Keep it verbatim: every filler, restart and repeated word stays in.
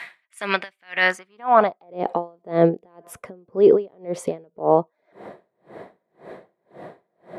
some of the photos. If you don't want to edit all of them, that's completely understandable.